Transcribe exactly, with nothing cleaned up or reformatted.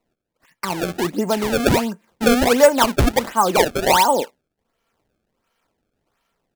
อ่านหนังสือพิมพ์วันนี้ยังมีในเรื่องน้ำท่วมเป็นข่าวใหญ่ไปแล้ว